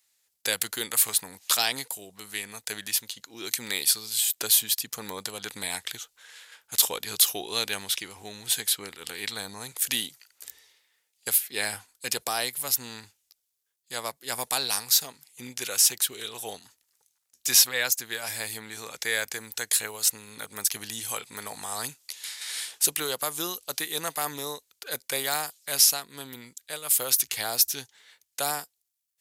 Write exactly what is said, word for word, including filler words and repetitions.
da jeg begyndte at få sådan nogle drengegruppe venner, da vi ligesom gik ud af gymnasiet, der synes de på en måde, det var lidt mærkeligt. Jeg tror, de havde troet, at jeg måske var homoseksuel eller et eller andet, ikke? Fordi, jeg, ja, at jeg bare ikke var sådan... Jeg var, jeg var bare langsom inde i det der seksuelle rum. Det sværeste ved at have hemmeligheder, det er dem, der kræver sådan, at man skal vedligeholde dem enormt meget, ikke? Så blev jeg bare ved, og det ender bare med, at da jeg er sammen med min allerførste kæreste, der